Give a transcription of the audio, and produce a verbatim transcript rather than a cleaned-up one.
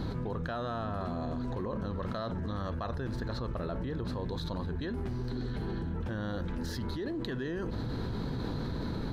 por cada color, por cada uh, parte, en este caso para la piel he usado dos tonos de piel. Uh, si quieren que dé